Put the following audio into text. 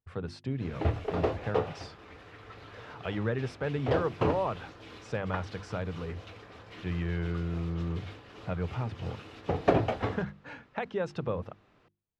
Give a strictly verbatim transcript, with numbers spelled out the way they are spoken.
for the studio in Paris. Are you ready to spend a year abroad? Sam asked excitedly. Do you have your passport? Heck yes to both.